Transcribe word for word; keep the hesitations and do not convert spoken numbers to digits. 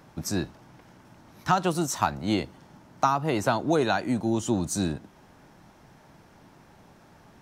字，它就是产业搭配上未来预估数字，